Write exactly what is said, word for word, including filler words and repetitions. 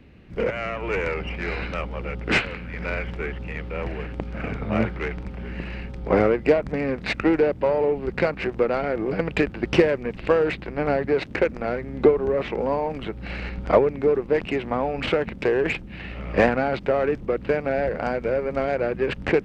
I live. She'll know what that the United States came that way. I'm mighty grateful to you. Well, it got me screwed up all over the country, but I limited to the cabinet first, and then I just couldn't. I didn't go to Russell Long's, and I wouldn't go to Vicky's, my own secretaries, and I started, but then I, I, the other night I just couldn't.